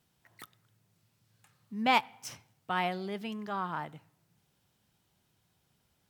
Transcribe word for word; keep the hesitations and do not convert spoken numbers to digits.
met by a living God.